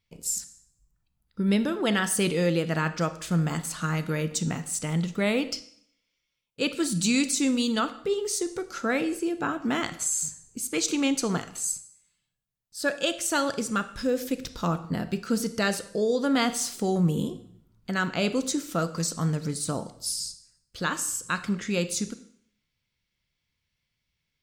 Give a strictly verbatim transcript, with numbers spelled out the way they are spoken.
Remember when I said earlier that I dropped from maths higher grade to maths standard grade? It was due to me not being super crazy about maths, especially mental maths. So Excel is my perfect partner because it does all the maths for me and I'm able to focus on the results. Plus, I can create super